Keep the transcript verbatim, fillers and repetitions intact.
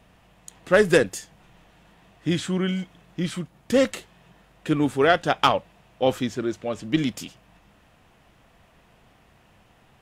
president, he should he should take Ken Ofori-Atta out of his responsibility.